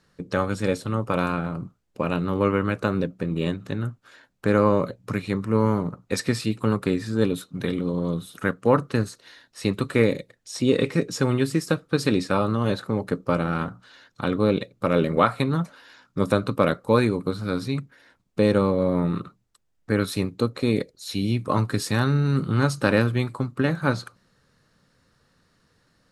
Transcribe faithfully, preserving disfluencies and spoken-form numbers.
Tengo que hacer eso, ¿no? Para, para no volverme tan dependiente, ¿no? Pero, por ejemplo, es que sí, con lo que dices de los, de los reportes, siento que sí, es que según yo sí está especializado, ¿no? Es como que para algo del- para el lenguaje, ¿no? No tanto para código, cosas así. Pero, pero siento que sí, aunque sean unas tareas bien complejas,